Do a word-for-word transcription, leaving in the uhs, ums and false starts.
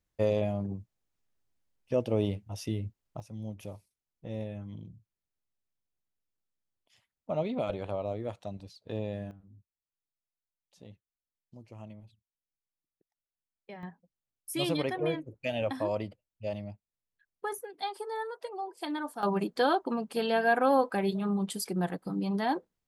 Em, ¿Qué otro vi? Así, hace mucho. Em, bueno, vi varios, la verdad, vi bastantes. Em, sí, muchos animes. Ya. No Sí, sé yo por ahí, ¿cuál es también. tu género Ajá. favorito de anime? Pues en en general no tengo un género favorito, como que le agarro cariño a muchos que me recomiendan.